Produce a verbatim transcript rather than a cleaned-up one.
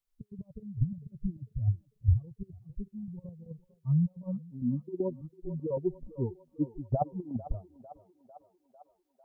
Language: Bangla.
ভারতের উপকূল বরাবর আন্দামান ও নিকোবর দ্বীপপুঞ্জে অবস্থিত একটি জাতীয় উদ্যান।